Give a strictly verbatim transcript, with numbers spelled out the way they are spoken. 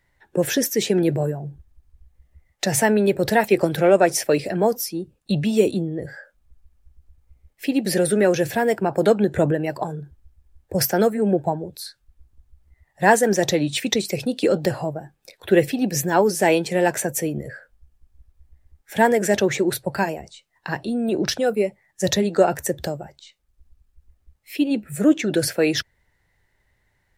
bo wszyscy się mnie boją. Czasami nie potrafię kontrolować swoich emocji i biję innych. Filip zrozumiał, że Franek ma podobny problem jak on. Postanowił mu pomóc. Razem zaczęli ćwiczyć techniki oddechowe, które Filip znał z zajęć relaksacyjnych. Franek zaczął się uspokajać, a inni uczniowie zaczęli go akceptować. Filip wrócił do swojej szkoły.